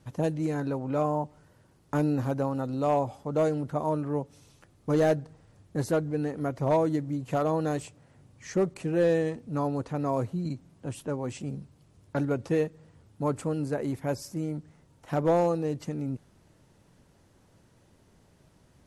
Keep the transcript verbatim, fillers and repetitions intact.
اهتدینا لولا ان هدانا الله. خدای متعال رو باید نسبت به نعمتهای بیکرانش شکر نامتناهی داشته باشیم. البته ما چون ضعیف هستیم توان چنین